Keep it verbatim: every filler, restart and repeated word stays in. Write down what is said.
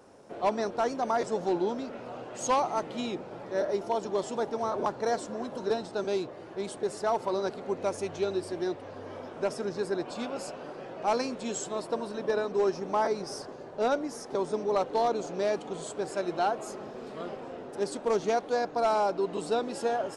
aumentar ainda mais o volume. Só aqui é, em Foz do Iguaçu vai ter uma, um acréscimo muito grande também, em especial, falando aqui por estar sediando esse evento das cirurgias eletivas. Além disso, nós estamos liberando hoje mais A M Es, que é os ambulatórios médicos de especialidades. Esse projeto é para do, dos A M Es é